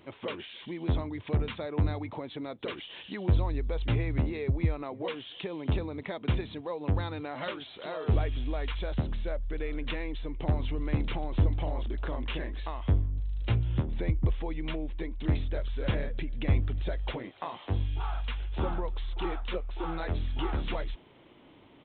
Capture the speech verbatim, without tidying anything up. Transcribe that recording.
At first, we was hungry for the title, now we quenching our thirst. You was on your best behavior, yeah, we on our worst. Killing, killing the competition, rolling around in a hearse. Our life is like chess, except it ain't a game. Some pawns remain pawns, some pawns become kings. Uh. Think before you move, think three steps ahead. Peep game, protect queen. Uh. Some rooks get took, some nights get swiped.